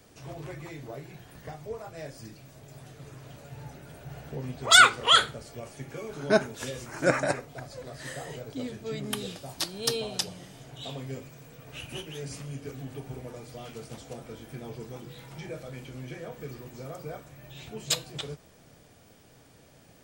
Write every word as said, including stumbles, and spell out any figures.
Com o regueiro, aí Camoranesi. Corinthians está se classificando, o Vélez está se classificando. Que bonitinho. Amanhã, Fluminense e Inter lutou por uma das vagas nas quartas de final, jogando diretamente no Engenhão, pelo jogo zero a zero. O Santos enfrenta